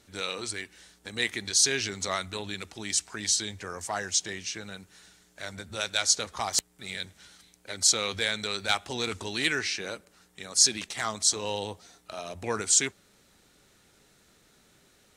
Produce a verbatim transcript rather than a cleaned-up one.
does. They they making decisions on building a police precinct or a fire station, and and that that stuff costs money. And and so then the, that political leadership, you know, city council, uh, board of super.